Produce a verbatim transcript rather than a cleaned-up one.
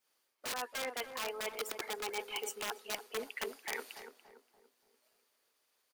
Whether that islet is permanent has not yet been confirmed.